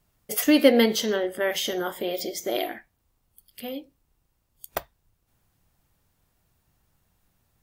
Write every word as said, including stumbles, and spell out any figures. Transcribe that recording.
a three-dimensional version of it is there. Okay?